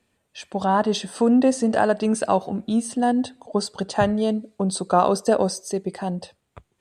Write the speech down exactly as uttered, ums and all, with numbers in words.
Sporadische Funde sind allerdings auch um Island, Großbritannien und sogar aus der Ostsee bekannt.